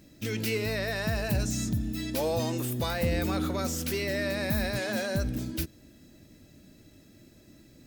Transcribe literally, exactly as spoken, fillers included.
Чудес он в поэмах воспет.